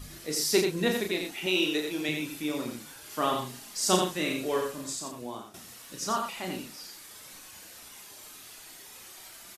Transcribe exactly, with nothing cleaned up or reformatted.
a significant pain that you may be feeling from something or from someone. It's not pennies.